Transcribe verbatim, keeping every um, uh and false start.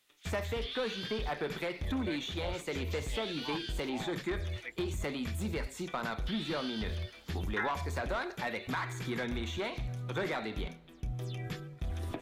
Ça fait cogiter à peu près tous les chiens, ça les fait saliver, ça les occupe et ça les divertit pendant plusieurs minutes. Vous voulez voir ce que ça donne avec Max, qui est l'un de mes chiens? Regardez bien.